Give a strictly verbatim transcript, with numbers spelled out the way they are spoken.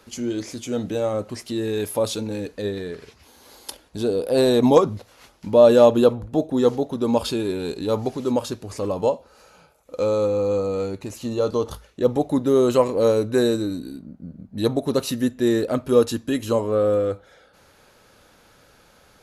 Tu, si tu aimes bien tout ce qui est fashion et, et, et mode, bah il y a, y a beaucoup, il y a beaucoup de marchés, il y a beaucoup de marchés pour ça là-bas. Euh, qu'est-ce qu'il y a d'autre? Il y a beaucoup de genre euh, des, il y a beaucoup d'activités un peu atypiques, genre euh,